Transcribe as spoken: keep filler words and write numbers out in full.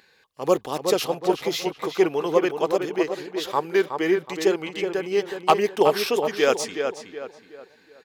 আমার বাচ্চা সম্পর্কে শিক্ষকের মনোভাবের কথা ভেবে সামনের প্যারেন্ট টিচার মিটিংটা নিয়ে আমি একটু অস্বস্তিতে আছি।